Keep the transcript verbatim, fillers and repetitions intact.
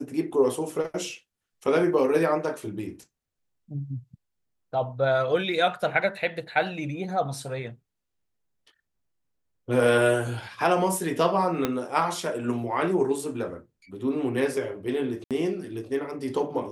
تجيب كرواسون فريش، فده بيبقى اوريدي عندك في البيت. طب آه، قول لي ايه اكتر حاجه تحب تحلي بيها مصريا؟ أه حالة مصري طبعا، انا اعشق الام علي والرز بلبن بدون منازع بين الاثنين. الاثنين عندي توب